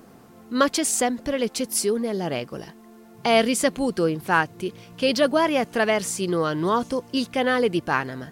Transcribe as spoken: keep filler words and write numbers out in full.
Ma c'è sempre l'eccezione alla regola. È risaputo, infatti, che i giaguari attraversino a nuoto il canale di Panama